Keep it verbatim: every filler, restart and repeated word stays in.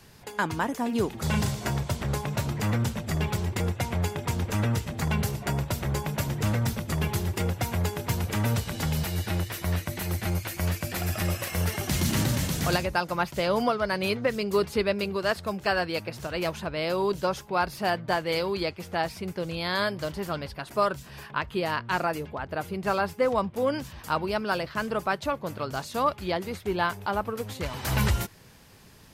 amb Marc Galluc. Hola, què tal, com esteu? Molt bona nit, benvinguts i benvingudes com cada dia a aquesta hora, ja ho sabeu, dos quarts de deu i aquesta sintonia doncs és el Més que Esport, aquí a, a Ràdio quatre. Fins a les deu en punt, avui amb l'Alejandro Pacho al control de so i el Lluís Vilà a la producció.